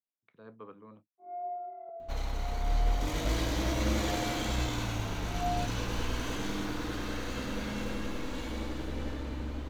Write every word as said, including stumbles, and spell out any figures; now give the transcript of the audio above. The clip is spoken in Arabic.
كلاب بالونة.